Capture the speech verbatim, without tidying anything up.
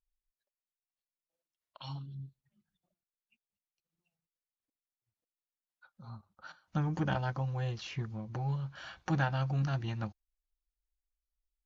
哦，啊，那个布达拉宫我也去过，不过布达拉宫那边的